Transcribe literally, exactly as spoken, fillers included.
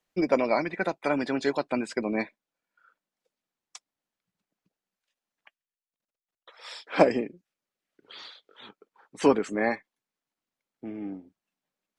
んでたのがアメリカだったらめちゃめちゃ良かったんですけどね。はい。そうですね。うん。